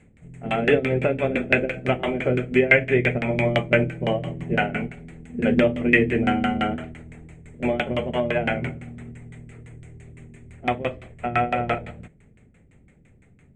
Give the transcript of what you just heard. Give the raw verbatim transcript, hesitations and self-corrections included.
Uh, yun, minsan po nagdadala kami sa B R C kasama mga friends po. Yan. Sila Joffrey, sina mga tropa ko yan. Tapos, ah, uh,